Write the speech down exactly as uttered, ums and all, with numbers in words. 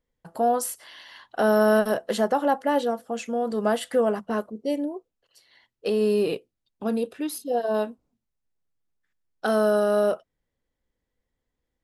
vacances. Euh, j'adore la plage, hein, franchement, dommage qu'on l'a pas à côté, nous. Et on est plus... euh, euh,